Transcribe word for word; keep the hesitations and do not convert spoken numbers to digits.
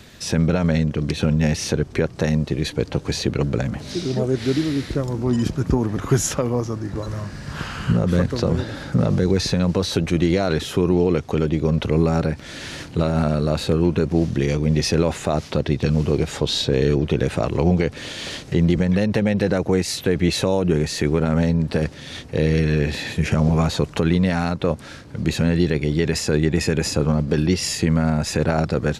Assembramento bisogna essere più attenti rispetto a questi problemi. Una Vergioreto che chiama poi gli ispettori per questa cosa, dico no. Vabbè, insomma, vabbè, questo non posso giudicare, il suo ruolo è quello di controllare la, la salute pubblica, quindi se l'ho fatto ha ritenuto che fosse utile farlo. Comunque, indipendentemente da questo episodio che sicuramente eh, diciamo, va sottolineato, bisogna dire che ieri, ieri sera è stata una bellissima serata per